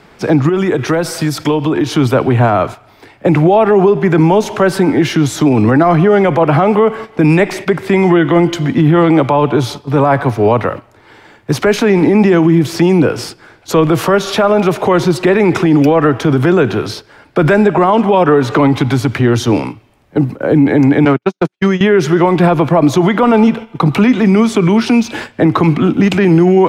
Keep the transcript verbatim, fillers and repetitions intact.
and really address these global issues that we have. And water will be the most pressing issue soon. We're now hearing about hunger. The next big thing we're going to be hearing about is the lack of water. Especially in India, we have seen this. So the first challenge, of course, is getting clean water to the villages. But then the groundwater is going to disappear soon. In, in, in, in just a few years, we're going to have a problem. So we're going to need completely new solutions and completely new